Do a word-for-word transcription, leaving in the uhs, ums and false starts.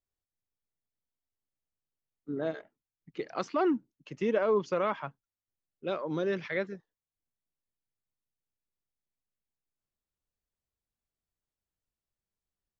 لا، ك... اصلا كتير قوي بصراحة. لا، امال إيه الحاجات؟